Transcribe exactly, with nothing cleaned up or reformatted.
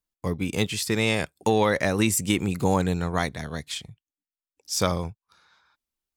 or be interested in, or at least get me going in the right direction. So